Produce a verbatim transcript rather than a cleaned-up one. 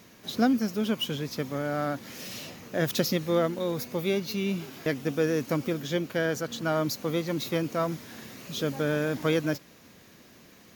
Dla mnie to jest duże przeżycie, bo ja wcześniej byłem u spowiedzi, jak gdyby tą pielgrzymkę zaczynałem spowiedzią świętą, żeby pojednać